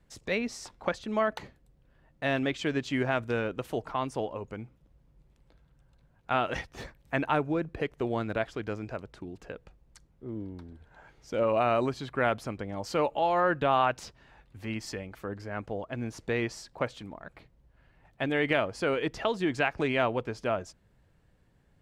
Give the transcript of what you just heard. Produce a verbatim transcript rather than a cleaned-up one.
space, question mark, and make sure that you have the, the full console open. Uh, and I would pick the one that actually doesn't have a tooltip. Ooh. So uh, let's just grab something else. So r dot vsync, for example, and then space, question mark. And there you go. So it tells you exactly uh, what this does.